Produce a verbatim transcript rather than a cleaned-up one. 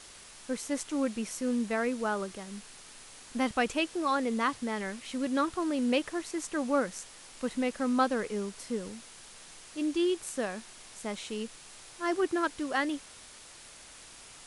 her sister would be soon very well again. That by taking on in that manner she would not only make her sister worse, but make her mother ill too. "Indeed, sir," says she, "I would not do any